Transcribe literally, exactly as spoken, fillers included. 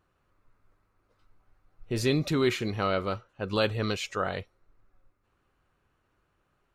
His intuition, however, had led him astray.